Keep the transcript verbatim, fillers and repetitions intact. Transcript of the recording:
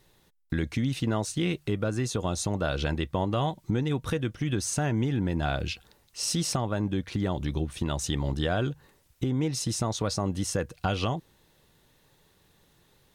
Le Q I financier est basé sur un sondage indépendant mené auprès de plus de cinq mille ménages, six cent vingt-deux clients du groupe financier mondial et mille six cent soixante-dix-sept agents